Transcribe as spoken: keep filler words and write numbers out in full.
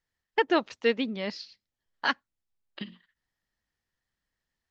Eu estou apertadinhas.